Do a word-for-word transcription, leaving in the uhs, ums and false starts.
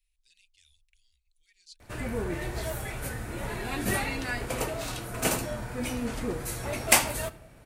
Then he galloped on. one twenty-nine.